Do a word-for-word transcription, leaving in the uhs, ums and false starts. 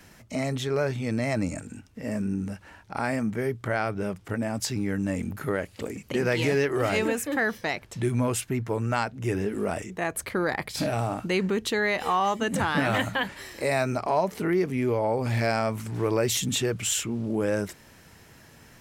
Angela Hunanian, and I am very proud of pronouncing your name correctly. Thank Did I you. get it right? It was perfect. Do most people not get it right? That's correct. Uh, they butcher it all the time. Uh, and all three of you all have relationships with